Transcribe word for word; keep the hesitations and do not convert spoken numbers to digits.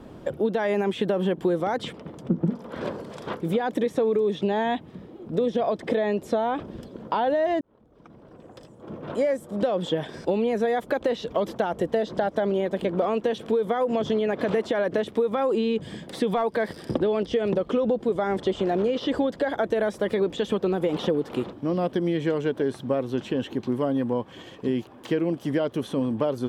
udaje nam się dobrze pływać. Wiatry są różne, dużo odkręca, ale jest dobrze. U mnie zajawka też od taty, też tata mnie, tak jakby on też pływał, może nie na kadecie, ale też pływał i w Suwałkach dołączyłem do klubu, pływałem wcześniej na mniejszych łódkach, a teraz tak jakby przeszło to na większe łódki. No na tym jeziorze to jest bardzo ciężkie pływanie, bo y, kierunki wiatrów są bardzo